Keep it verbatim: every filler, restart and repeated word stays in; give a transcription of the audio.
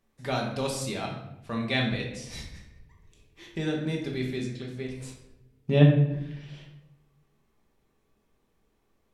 got Dossia from Gambit. You don't need to be physically fit. Yeah.